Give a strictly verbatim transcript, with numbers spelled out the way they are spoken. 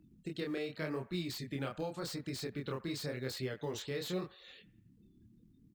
και με ικανοποίηση την απόφαση της Επιτροπής Εργασιακών Σχέσεων